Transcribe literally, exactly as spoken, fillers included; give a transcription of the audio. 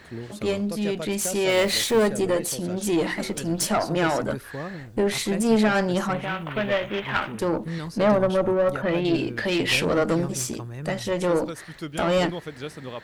编剧这些设计的情节还是挺巧妙的，就实际上你好像困在机场就没有那么多可以可以说的东西，但是就导演